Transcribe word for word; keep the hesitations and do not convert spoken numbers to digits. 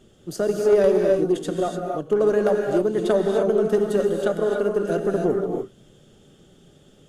സംസാരിക്കുകയായിരുന്നു യതീഷ് ചന്ദ്ര. മറ്റുള്ളവരെല്ലാം ജീവൻ രക്ഷാ ഉപകരണങ്ങൾ ധരിച്ച് രക്ഷാപ്രവർത്തനത്തിൽ ഏർപ്പെടുമ്പോൾ